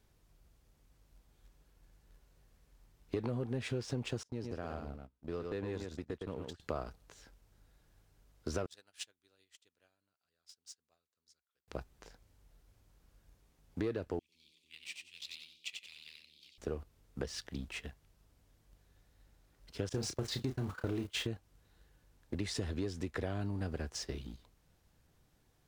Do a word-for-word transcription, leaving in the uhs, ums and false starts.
Jednoho dne šel jsem časně z rána, bylo téměř zbytečno už spát. Zavřena však byla ještě brána a já jsem se bál tam zaklepat. Běda poutní, jenž uvěřejí, čekají jitro bez klíče. Chtěl jsem spatřit tam chrliče, když se hvězdy kránu navracejí.